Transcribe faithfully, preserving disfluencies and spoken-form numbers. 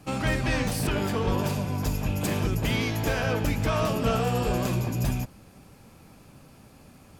Great big circle to the beat that we call love.